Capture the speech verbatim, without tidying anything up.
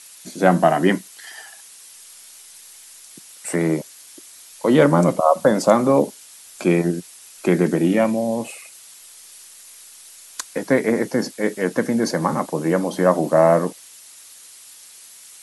sean para bien. Sí. Oye, hermano, estaba pensando que, que deberíamos, este, este, este fin de semana podríamos ir a jugar